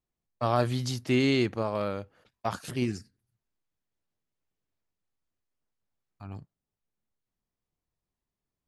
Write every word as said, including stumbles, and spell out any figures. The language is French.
Par avidité et par, euh, par crise. Voilà.